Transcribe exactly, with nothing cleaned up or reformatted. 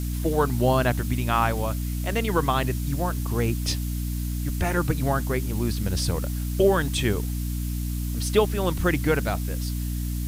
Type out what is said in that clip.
four and one after beating Iowa, and then you're reminded you weren't great. You're better, but you weren't great, and you lose to Minnesota. four and two. I'm still feeling pretty good about this.